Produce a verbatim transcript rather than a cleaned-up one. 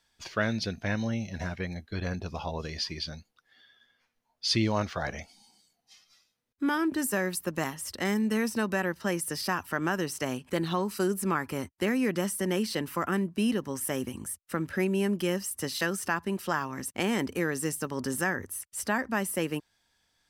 friends and family and having a good end to the holiday season. See you on Friday. Mom deserves the best, and there's no better place to shop for Mother's Day than Whole Foods Market. They're your destination for unbeatable savings, from premium gifts to show-stopping flowers and irresistible desserts. Start by saving